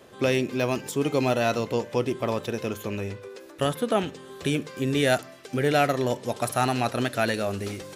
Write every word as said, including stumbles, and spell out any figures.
Playing eleven Suryakumar యాదవ్తో పోటీ పడవచ్చని తెలుస్తుంది. ప్రస్తుతం టీం ఇండియా మిడిల్ ఆర్డర్లో ఒక్క స్థానం మాత్రమే ఖాళీగా ఉంది.